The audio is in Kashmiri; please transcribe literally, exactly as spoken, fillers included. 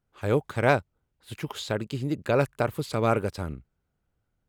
ہیو كھرا ، ژٕ چھُكھ سڑکہِ ہٕنٛدِ غلط طرفہٕ سوار گژھان ۔